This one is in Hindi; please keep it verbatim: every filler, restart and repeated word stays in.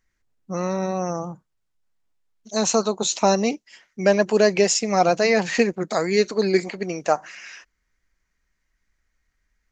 हम्म। ऐसा तो कुछ था नहीं। मैंने पूरा गेस ही मारा था यार। फिर बताओ, ये तो कोई लिंक भी नहीं था।